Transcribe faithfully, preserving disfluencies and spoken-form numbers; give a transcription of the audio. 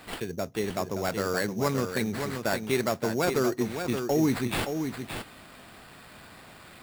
update about the weather, and one of the things that update about the weather is, is always always